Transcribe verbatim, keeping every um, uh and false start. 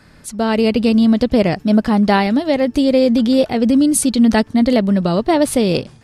භාරයට ගැනීමට පෙර මෙම කණ්ඩායම වෙර තීරයේ දිගේ ඇවිදමින් සිටිනු දක්නට ලැබුණ බව පැවසේ.